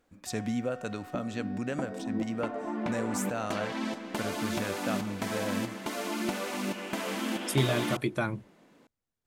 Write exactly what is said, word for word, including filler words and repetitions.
přebývat a doufám, že budeme přebývat neustále, protože tam, kde... Cíle el capitán.